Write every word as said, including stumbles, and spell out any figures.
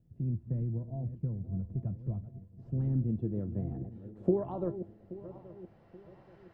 He and Faye were all killed when a pickup truck slammed into their van. Four other...